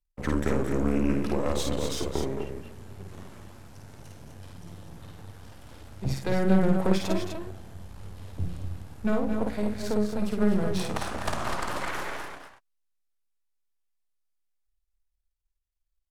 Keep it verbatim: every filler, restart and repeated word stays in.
Drink out of your remaining glasses, I suppose. Is there another question? No? Okay, so thank you very much.